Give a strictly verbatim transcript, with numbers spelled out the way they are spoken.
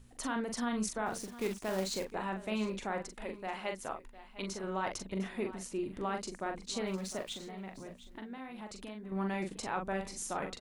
time the tiny sprouts of good fellowship that have vainly tried to poke their heads up into the light had been hopelessly blighted by the chilling reception they met with, and Mary had again been won over to Alberta's side.